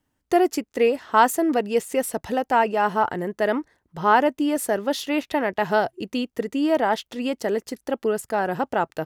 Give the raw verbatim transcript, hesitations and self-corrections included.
उत्तरचित्रे हासन् वर्यस्य सफलतायाः अनन्तरं भारतीय सर्वश्रेष्ठनटः इति तृतीय राष्ट्रिय चलच्चित्र पुरस्कारः प्राप्तः।